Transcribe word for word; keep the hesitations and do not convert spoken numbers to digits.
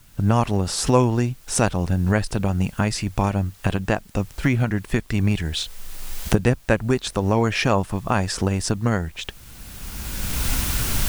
The Nautilus slowly settled and rested on the icy bottom at a depth of three hundred fifty meters, the depth at which the lower shelf of ice lay submerged.